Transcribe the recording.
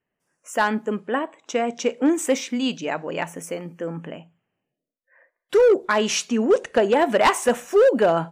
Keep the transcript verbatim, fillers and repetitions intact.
S-a întâmplat ceea ce însăși Ligia voia să se întâmple. Tu ai știut că ea vrea să fugă,